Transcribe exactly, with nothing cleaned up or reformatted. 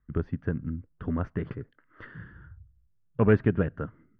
übersitzenden Thomas Dechel. Aber es geht weiter.